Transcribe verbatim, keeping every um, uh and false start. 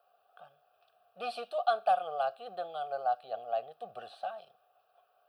Kan? Di situ antar lelaki dengan lelaki yang lain itu bersaing.